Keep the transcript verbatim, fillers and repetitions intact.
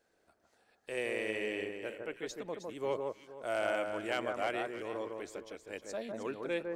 E per questo motivo eh, vogliamo dare loro questa certezza. Inoltre